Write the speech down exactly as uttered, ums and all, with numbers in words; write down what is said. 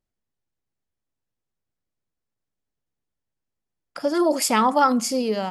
可是我想要放弃了。